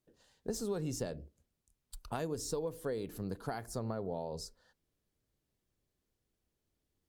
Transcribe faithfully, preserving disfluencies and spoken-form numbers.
This is what he said. I was so afraid from the cracks on my walls